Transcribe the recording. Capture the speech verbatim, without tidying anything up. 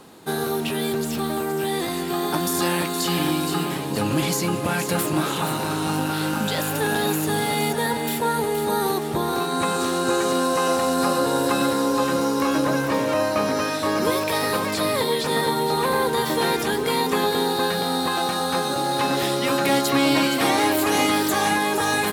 I'm searching the missing part of my heart, just to say them fall apart. We can't change the world if we're together. You catch me